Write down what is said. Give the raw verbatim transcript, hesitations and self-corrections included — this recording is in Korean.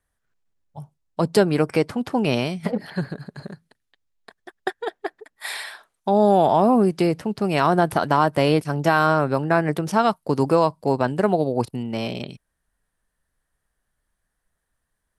어, 어쩜 이렇게 통통해? 어, 아유, 이제 통통해. 아, 나, 다- 나 내일 당장 명란을 좀 사갖고, 녹여갖고 만들어 먹어보고 싶네.